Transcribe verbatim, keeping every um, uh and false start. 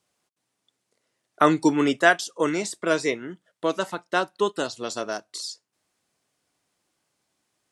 En comunitats on és present pot afectar totes les edats.